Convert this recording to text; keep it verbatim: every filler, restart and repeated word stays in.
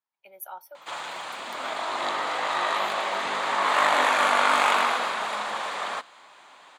It is also called